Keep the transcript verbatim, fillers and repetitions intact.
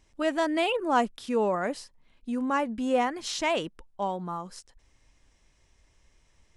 With a name like yours, you might be any shape almost.